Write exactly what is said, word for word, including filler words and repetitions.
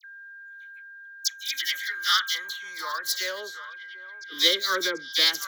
Even if you're not into yard sales, they are the best